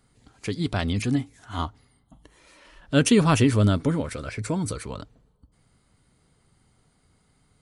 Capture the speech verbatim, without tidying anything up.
这一百年之内啊。呃，这句话谁说呢？不是我说的，是庄子说的。